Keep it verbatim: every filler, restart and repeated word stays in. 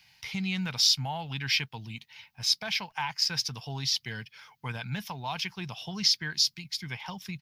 opinion that a small leadership elite has special access to the Holy Spirit, or that mythologically the Holy Spirit speaks through the healthy